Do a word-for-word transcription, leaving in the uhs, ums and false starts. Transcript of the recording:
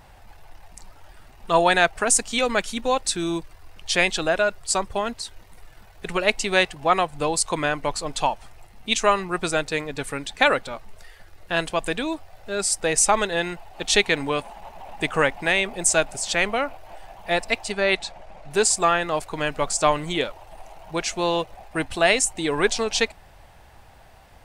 Now when I press a key on my keyboard to change a letter at some point, it will activate one of those command blocks on top, each one representing a different character. And what they do is they summon in a chicken with the correct name inside this chamber and activate this line of command blocks down here, which will replace the original chicken